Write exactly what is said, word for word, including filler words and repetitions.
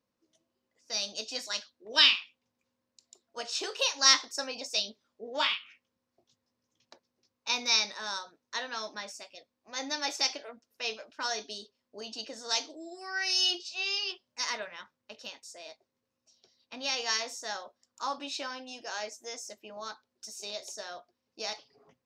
thing. It's just like, wah. Which, who can't laugh at somebody just saying, wah. And then, um, I don't know, my second, and then my second favorite would probably be Ouija, because it's like, Ouija. I don't know. I can't say it. And yeah, guys, so I'll be showing you guys this if you want to see it, so, yeah.